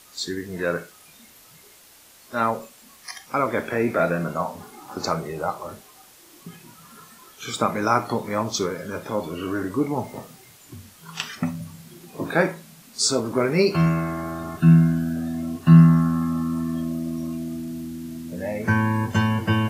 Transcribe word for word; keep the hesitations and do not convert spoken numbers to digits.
See if we can get it. Now, I don't get paid by them or nothing for telling you that one. It's just that my lad put me onto it and I thought it was a really good one. Okay, so we've got an E, an A,